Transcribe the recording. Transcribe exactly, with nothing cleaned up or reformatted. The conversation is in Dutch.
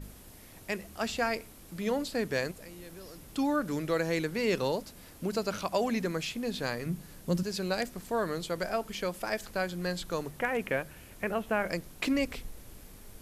En als jij Beyoncé bent en je wil een tour doen door de hele wereld, moet dat een geoliede machine zijn. Want het is een live performance waarbij elke show vijftigduizend mensen komen kijken. En als daar een knik